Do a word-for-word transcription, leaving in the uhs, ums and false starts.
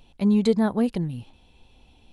and you did not waken me.